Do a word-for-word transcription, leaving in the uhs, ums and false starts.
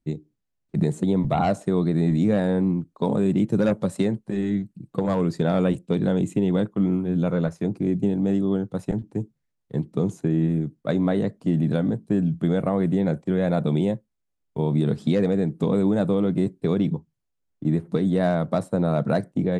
Que, que te enseñen base o que te digan cómo deberías tratar a los pacientes, cómo ha evolucionado la historia de la medicina, igual con la relación que tiene el médico con el paciente. Entonces, hay mallas que literalmente el primer ramo que tienen al tiro es anatomía o biología, te meten todo de una, todo lo que es teórico. Y después ya pasan a la práctica